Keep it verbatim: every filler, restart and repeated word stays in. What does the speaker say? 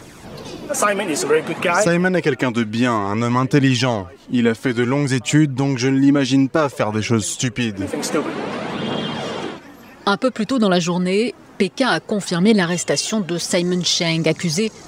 Simon is a very good guy. Simon est quelqu'un de bien, un homme intelligent. Il a fait de longues études, donc je ne l'imagine pas faire des choses stupides. Un peu plus tôt dans la journée, Pékin a confirmé l'arrestation de Simon Cheng, accusé